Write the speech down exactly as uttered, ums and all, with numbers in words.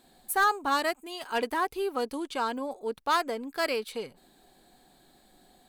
આસામ ભારતની અડધાથી વધુ ચાનું ઉત્પાદન કરે છે.